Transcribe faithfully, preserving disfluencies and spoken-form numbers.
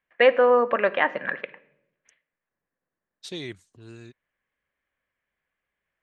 respeto por lo que hacen al final. Sí,